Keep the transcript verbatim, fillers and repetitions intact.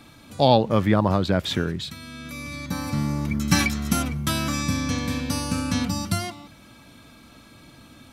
all of Yamaha's F-Series.